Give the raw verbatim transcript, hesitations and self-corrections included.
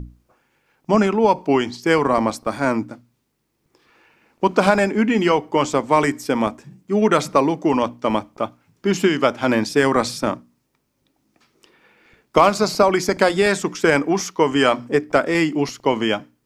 Moni luopui seuraamasta häntä. Mutta hänen ydinjoukkoonsa valitsemat, Juudasta lukuun ottamatta, pysyivät hänen seurassaan. Kansassa oli sekä Jeesukseen uskovia että ei-uskovia,